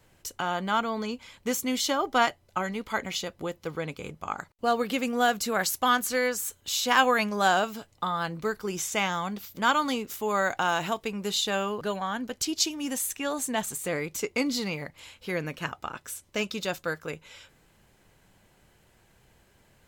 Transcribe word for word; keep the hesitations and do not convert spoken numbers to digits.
Uh, not only this new show, but our new partnership with the Renegade Bar. Well, we're giving love to our sponsors, showering love on Berkeley Sound, not only for uh, helping the show go on, but teaching me the skills necessary to engineer here in the Catbox. Thank you, Jeff Berkeley.